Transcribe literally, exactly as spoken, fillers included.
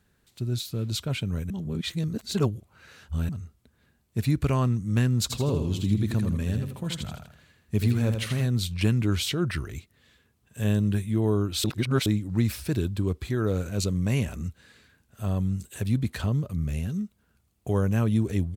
to this uh, discussion right now. Well, we should is it a, if you put on men's clothes, do you become a man? Of course not. If you have transgender surgery and you're surgically refitted to appear a, as a man, um, have you become a man? Or are now you a